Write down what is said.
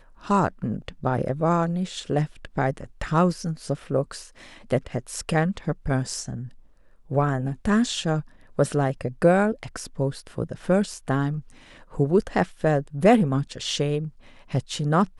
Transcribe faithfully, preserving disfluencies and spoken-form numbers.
hardened by a varnish left by the thousands of looks that had scanned her person, while Natasha was like a girl exposed for the first time, who would have felt very much ashamed had she not